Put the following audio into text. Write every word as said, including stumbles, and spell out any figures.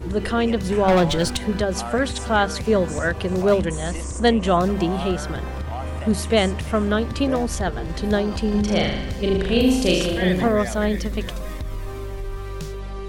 the kind of zoologist who does first-class fieldwork in the wilderness than John D. Haseman, who spent from nineteen oh seven to nineteen ten in painstaking and thorough scientific